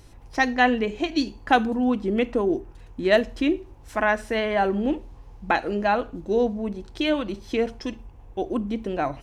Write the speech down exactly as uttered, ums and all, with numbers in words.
caggal nde heɗi kabaruji météo yaltin fraseyal mum baɗngal goobuji kewɗi certuɗi o uddit ngal